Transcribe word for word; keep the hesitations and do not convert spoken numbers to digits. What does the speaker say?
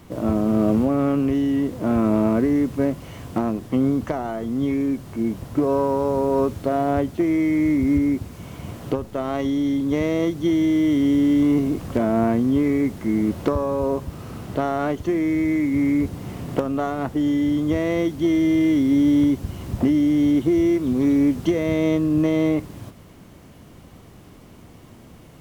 à, mani à đi về à hình cái như cái cô tai chi to tai nhẹ gì cái như cái to tai chi to na hi nhẹ gì đi hi mư trên nè